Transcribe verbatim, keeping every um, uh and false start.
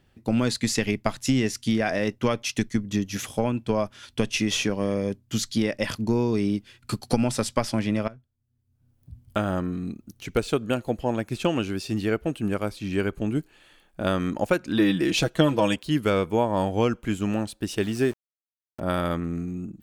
Comment est-ce que c'est réparti? Est-ce qu'il y a, toi, tu t'occupes du, du front, toi, toi, tu es sur euh, tout ce qui est ergo et que, comment ça se passe en général? euh, Je suis pas sûr de bien comprendre la question, mais je vais essayer d'y répondre. Tu me diras si j'y ai répondu. Euh, en fait, les, les, chacun dans l'équipe va avoir un rôle plus ou moins spécialisé. Euh,